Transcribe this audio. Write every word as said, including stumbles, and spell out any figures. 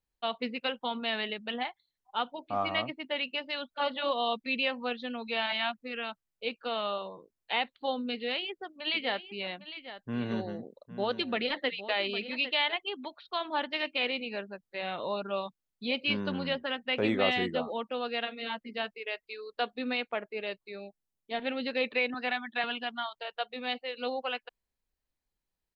Physical form में available है। आपको हाँ किसी ना हाँ। किसी तरीके से उसका जो पीडीएफ वर्जन हो गया या फिर एक ऐप फॉर्म में जो है ये सब मिल ही जाती है। हम्म हम्म हम्म। तो बहुत ही बढ़िया तरीका है ये, क्योंकि क्या है ना कि बुक्स को हम हर जगह कैरी नहीं कर सकते हैं। और अ, ये चीज तो मुझे हम्म। ऐसा लगता है कि सही कहा मैं सही जब कहा। ऑटो वगैरह में आती जाती रहती हूँ तब भी मैं ये पढ़ती रहती हूँ, या फिर मुझे कहीं ट्रेन वगैरह में ट्रेवल करना होता है तब भी मैं ऐसे लोगों को लगता है